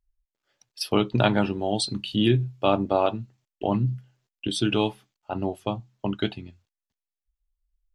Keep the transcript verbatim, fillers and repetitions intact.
Es folgten Engagements in Kiel, Baden-Baden, Bonn, Düsseldorf, Hannover und Göttingen.